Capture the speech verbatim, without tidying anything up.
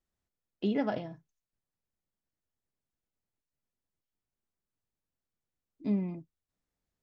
Ý là vậy à? Ừ.